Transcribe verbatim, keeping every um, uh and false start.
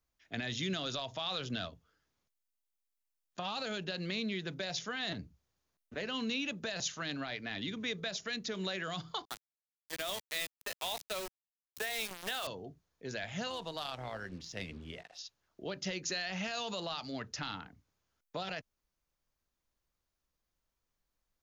And as you know, as all fathers know, fatherhood doesn't mean you're the best friend. They don't need a best friend right now. You can be a best friend to them later on, you know. And also, saying no is a hell of a lot harder than saying yes. What takes a hell of a lot more time. But I